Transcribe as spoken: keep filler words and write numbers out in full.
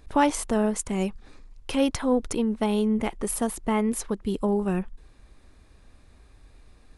By Thursday, Kate hoped in vain that the suspense would be over.